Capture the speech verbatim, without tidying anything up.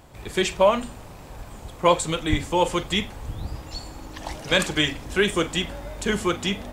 A fish pond. It's approximately four foot deep. Meant to be three foot deep, two foot deep,